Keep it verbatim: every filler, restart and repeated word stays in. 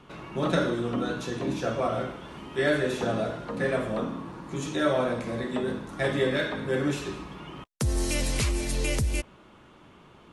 Motel huzurunda çekiliş yaparak beyaz eşyalar, telefon, küçük ev aletleri gibi hediyeler vermiştik.